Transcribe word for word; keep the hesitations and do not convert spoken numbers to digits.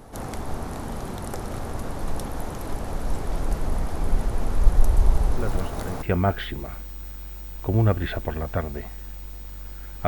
La transparencia máxima, como una brisa por la tarde.